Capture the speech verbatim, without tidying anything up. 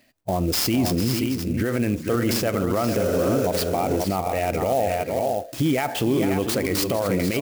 on the season. season. Driven in thirty-seven runs at a leadoff spot is not bad at all. He absolutely looks like a star in the making.